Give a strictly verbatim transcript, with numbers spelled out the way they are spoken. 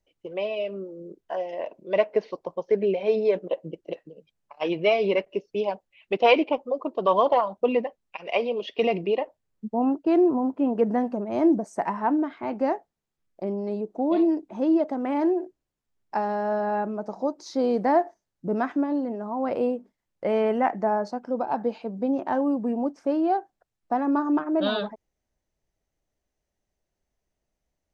اهتمام، آه، مركز في التفاصيل اللي هي مر- بت- عايزاه يركز فيها. متهيألي كانت ممكن تتغاضى عن كل ده، عن أي مشكلة كبيرة. ممكن ممكن جدا كمان، بس اهم حاجة ان مم. يكون هي كمان آه ما تاخدش ده بمحمل ان هو ايه، آه لا ده شكله بقى بيحبني قوي وبيموت فيا، فانا مهما اعمل هو مم.